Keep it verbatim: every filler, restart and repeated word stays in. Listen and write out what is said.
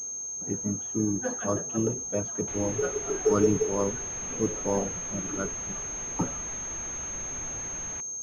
You can choose hockey, basketball, volleyball, football, and rugby.